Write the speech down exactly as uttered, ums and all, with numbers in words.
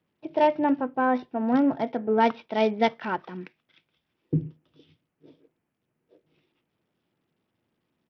Тетрадь нам попалась, по-моему, это была тетрадь закатом.